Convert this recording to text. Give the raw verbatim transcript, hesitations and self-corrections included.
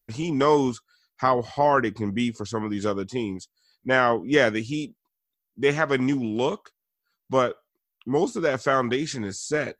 He knows how hard it can be for some of these other teams. Now, yeah, the Heat, they have a new look, but most of that foundation is set.